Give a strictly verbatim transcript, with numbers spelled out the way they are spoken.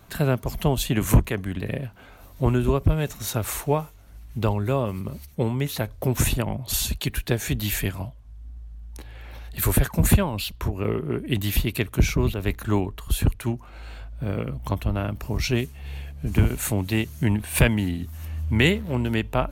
Très important aussi le vocabulaire. On ne doit pas mettre sa foi dans l'homme, on met sa confiance, qui est tout à fait différent. Il faut faire confiance pour euh, édifier quelque chose avec l'autre, surtout euh, quand on a un projet de fonder une famille. Mais on ne met pas